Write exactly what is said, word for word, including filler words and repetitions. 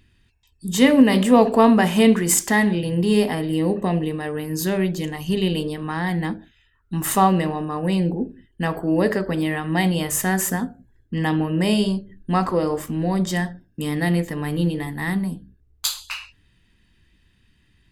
Je, unajua kwamba Henry Stanley ndiye aliyeupa mlima Rwenzori jina hili lenye maana mfalme wa mawingu na kuuweka kwenye ramani ya sasa mnamo Mei mwaka wa elfu moja mia nane themanini na nane?